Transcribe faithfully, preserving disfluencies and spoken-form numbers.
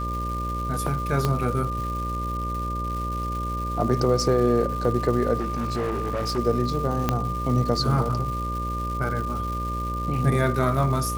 अच्छा, क्या सुन रहे थे? अभी तो वैसे कभी कभी अदिति जो राशिद अली जो गाए ना, उन्हीं का सुन हाँ रहा हाँ। था। अरे वाह। नहीं हम्म। यार, गाना मस्त